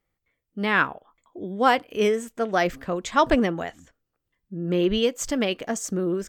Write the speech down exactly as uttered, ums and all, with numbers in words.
Now, what is the life coach helping them with? Maybe it's to make a smooth